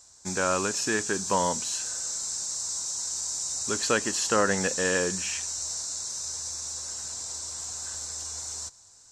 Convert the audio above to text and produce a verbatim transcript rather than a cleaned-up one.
And uh, let's see if it bumps. Looks like it's starting to edge.